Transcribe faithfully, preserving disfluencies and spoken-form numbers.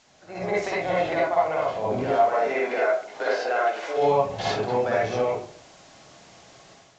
These mixtape joints we got popping off. Oh, we got right here, we got Best of ninety-four, the Throwback Joint.